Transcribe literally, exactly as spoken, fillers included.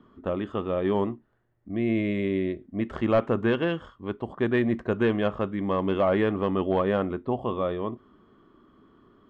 תהליך הרעיון מתחילת הדרך, ותוך כדי נתקדם יחד עם המראיין והמרואיין לתוך הרעיון.